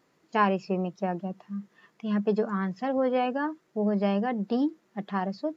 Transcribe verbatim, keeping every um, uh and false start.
चार ईस्वी में किया गया था। तो यहाँ पे जो आंसर हो जाएगा वो हो जाएगा डी अठारह सौ